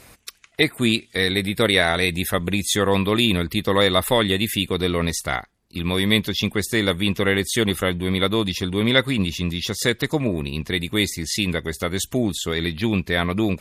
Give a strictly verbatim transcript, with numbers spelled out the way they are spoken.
E qui eh, l'editoriale di Fabrizio Rondolino, il titolo è La foglia di fico dell'onestà. Il Movimento cinque Stelle ha vinto le elezioni fra il duemiladodici e il duemilaquindici in diciassette comuni, in tre di questi il sindaco è stato espulso e le giunte hanno dunque